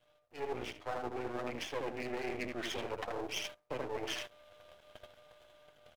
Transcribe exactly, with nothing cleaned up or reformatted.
it was probably running seventy to eighty percent opposed, at least.